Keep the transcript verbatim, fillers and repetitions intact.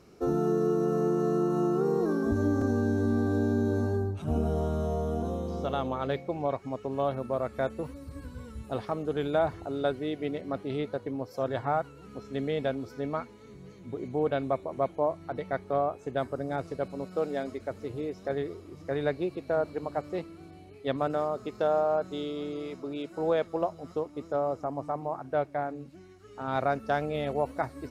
Assalamualaikum warahmatullahi wabarakatuh. Alhamdulillah allazi bi ni'matihi tatimmus shalihat. Muslimin dan muslimat, ibu-ibu dan bapak-bapak, adik kakak, sidang pendengar, sidang penonton yang dikasihi, sekali sekali lagi kita terima kasih yang mana kita diberi peluang pula untuk kita sama-sama adakan uh, rancangan wakaf